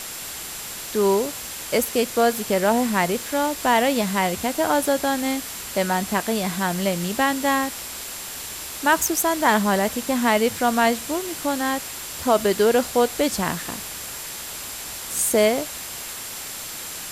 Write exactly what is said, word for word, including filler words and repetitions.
دو، اسکیت بازی که راه حریف را برای حرکت آزادانه به منطقه حمله می‌بندد، مخصوصاً در حالتی که حریف را مجبور می‌کند تا به دور خود بچرخد. سه،